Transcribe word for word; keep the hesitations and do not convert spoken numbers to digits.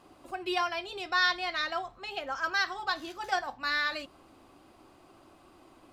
คนเดียวอะไรนี่ในบ้านเนี่ยนะแล้วไม่เห็นหรออาม่าเขาก็บางทีก็เดินออกมาอะไร